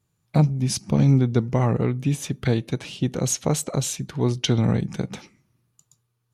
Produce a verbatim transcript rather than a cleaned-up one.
At this point the barrel dissipated heat as fast as it was generated.